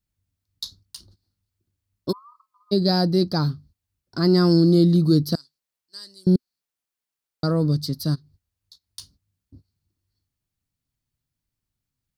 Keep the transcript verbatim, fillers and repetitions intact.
Onye ga-adị ka anyanwụ n'eluigwe taa, naanị mmiri gbara ụbọchị taa.